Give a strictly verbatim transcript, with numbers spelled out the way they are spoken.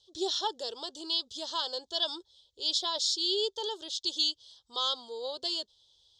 भ्यः घर्मदिनेभ्यः अनन्तरम् एषा शीतलवृष्टिः मां मोदयति।